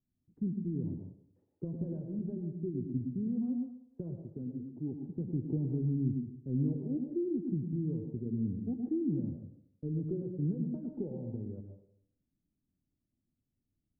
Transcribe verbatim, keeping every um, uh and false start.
Culture. Quant à la rivalité des cultures, ça c'est un discours tout à fait convenu. Elles n'ont aucune culture, ces gamines, aucune. Elles ne connaissent même pas le Coran d'ailleurs.